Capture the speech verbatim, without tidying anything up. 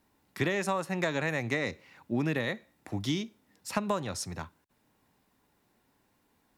그래서 생각을 해낸 게 오늘의 보기 삼 번이었습니다.